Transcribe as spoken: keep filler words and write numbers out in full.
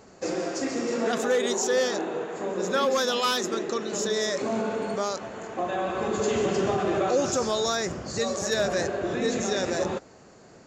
The referee didn't see it. There's no way the linesman couldn't see it, but ultimately didn't deserve it. Didn't deserve it.